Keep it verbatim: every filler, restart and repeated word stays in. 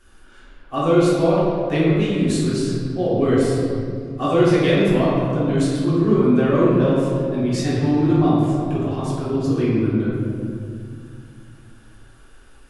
Others thought they would be useless, or worse. Others again thought that the nurses would ruin their own health and be sent home in a month to the hospitals of England.